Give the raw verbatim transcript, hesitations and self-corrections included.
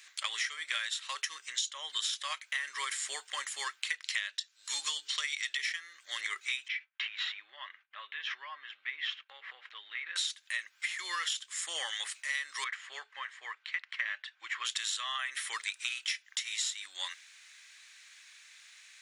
I will show you guys how to install the stock Android four point four KitKat Google Play Edition on your H T C One. Now this ROM is based off of the latest and purest form of Android four point four KitKat, which was designed for the H T C One.